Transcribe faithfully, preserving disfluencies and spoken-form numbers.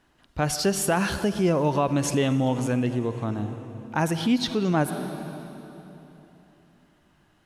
پس چه سخته که یه عقاب مثل یه مرغ زندگی بکنه. از هیچ کدوم از